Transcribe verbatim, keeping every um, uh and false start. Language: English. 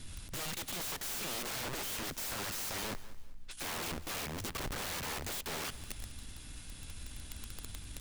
then if you succeed, I wish you'd sell us some fairly big with the proprietor of the store.